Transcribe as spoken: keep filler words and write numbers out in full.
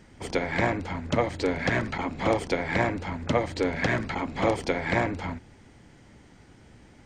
Puff the hand pump, puff the hand pump, puff the hand pump, puff the hand pump, puff the hand pump.